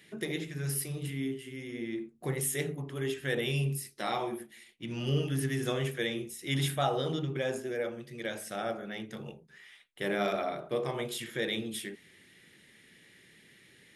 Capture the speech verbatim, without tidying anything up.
características assim de, de conhecer culturas diferentes e tal, e, e mundos e visões diferentes. Eles falando do Brasil era muito engraçado, né? Então, que era totalmente diferente